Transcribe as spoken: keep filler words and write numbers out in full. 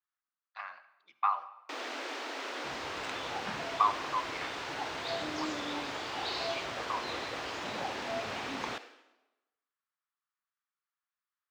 อ่าอีเปาเปาตอนนี้